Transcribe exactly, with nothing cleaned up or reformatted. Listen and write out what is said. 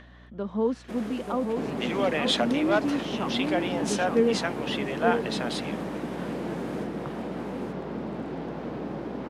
Diruaren zati bat musikarientzat izango zirela esan zion.